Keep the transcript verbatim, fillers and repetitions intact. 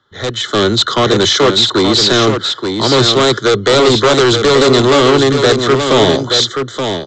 Hedge funds caught in the short squeeze sound almost like the Bailey Brothers building and loan in Bedford Falls.